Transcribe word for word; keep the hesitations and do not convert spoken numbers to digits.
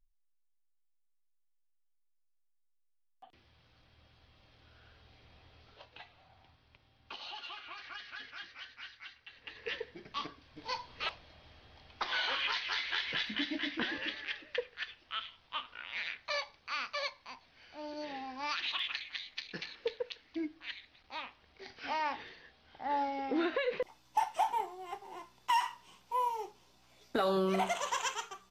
Long.